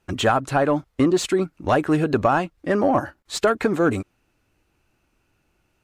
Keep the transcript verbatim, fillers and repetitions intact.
job title, industry, likelihood to buy, and more. Start converting